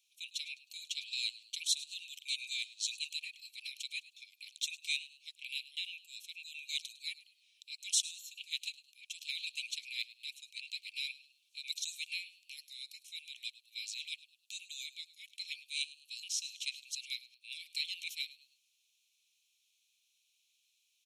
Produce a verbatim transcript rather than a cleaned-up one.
Phần trăm câu trả lời trong số hơn một nghìn người dùng Internet ở Việt Nam cho biết họ đã chứng kiến hoặc là nạn nhân của phát ngôn gây thù ghét. Con số không hề thấp và cho thấy là tình trạng này đang phổ biến tại Việt Nam. Mặc dù Việt Nam đã có các văn bản luật và giới luật tương đối bao quát các hành vi và ứng xử trên không gian mạng mọi cá nhân vi phạm.